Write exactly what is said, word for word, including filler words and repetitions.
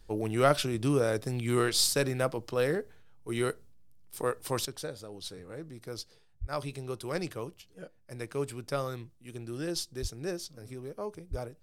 But when you actually do that, I think you're setting up a player or you're for, for success, I would say, right? Because now he can go to any coach, yeah. and the coach would tell him, you can do this, this, and this, and he'll be like, okay, got it.